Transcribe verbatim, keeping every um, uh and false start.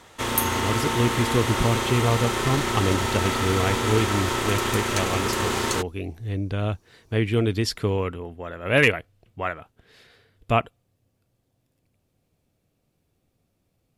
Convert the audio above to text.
What is it, lucastalkingpod at gmail dot com? I mean, don't anyway. Or even next week, our underscore talking. And uh, maybe join the Discord or whatever. But anyway, whatever. But